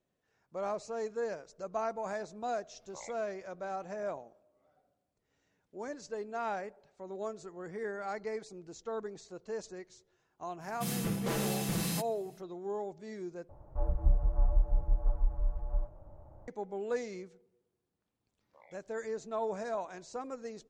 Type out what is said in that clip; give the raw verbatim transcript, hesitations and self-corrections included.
But I'll say this, the Bible has much to say about hell. Wednesday night, for the ones that were here, I gave some disturbing statistics on how many people hold to the worldview that people believe that there is no hell. And some of these